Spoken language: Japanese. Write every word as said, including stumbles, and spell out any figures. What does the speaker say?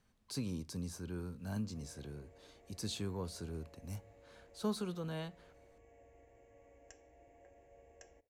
次いつにする、何時にする、いつ集合するってね。そうするとね、